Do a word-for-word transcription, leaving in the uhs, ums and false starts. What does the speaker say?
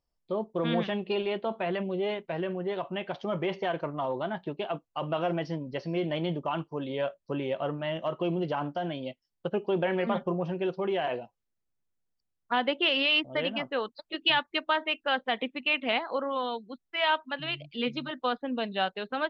तो हम्म। प्रमोशन के लिए तो पहले मुझे पहले मुझे अपने कस्टमर बेस तैयार करना होगा ना, क्योंकि अब अब अगर मैं जैसे जैसे मेरी नई नई दुकान खोली है खोली है और मैं और कोई मुझे जानता नहीं है, तो फिर कोई ब्रांड मेरे पास हम्म। प्रमोशन के लिए थोड़ी आएगा। हाँ देखिए, ये इस समझ रहे तरीके ना? से होता है क्योंकि आपके पास एक सर्टिफिकेट है और अ, उससे आप मतलब एक हम्म, एलिजिबल पर्सन बन जाते हो, समझ